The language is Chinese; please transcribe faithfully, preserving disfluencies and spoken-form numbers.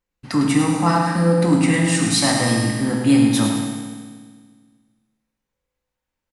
杜鹃花科杜鹃属下的一个变种。